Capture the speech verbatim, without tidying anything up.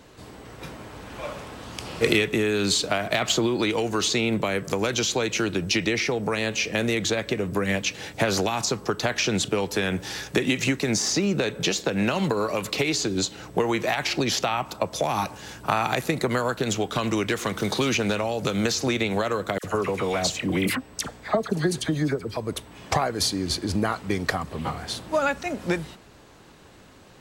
It is uh, absolutely overseen by the legislature, the judicial branch, and the executive branch. Has lots of protections built in. That if you can see that just the number of cases where we've actually stopped a plot, uh, I think Americans will come to a different conclusion than all the misleading rhetoric I've heard over the last few weeks. How convinced are you that the public's privacy is, is not being compromised? Well, I think that